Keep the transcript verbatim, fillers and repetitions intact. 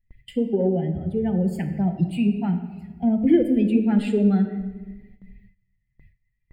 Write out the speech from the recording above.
出国玩哦，就让我想到一句话，呃，不是有这么一句话说吗？